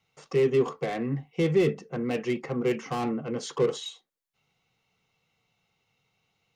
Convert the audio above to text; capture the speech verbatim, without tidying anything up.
Dydd uwchben hefyd yn medru cymryd rhan yn y sgwrs.